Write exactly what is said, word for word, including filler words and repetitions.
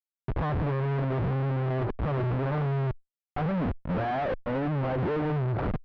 popular with me, probably, I think that and like it was